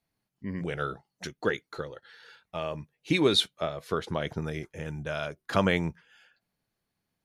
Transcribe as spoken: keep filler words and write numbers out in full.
mm-hmm. winner, great curler. Um, he was uh, first mic'd and they and uh, coming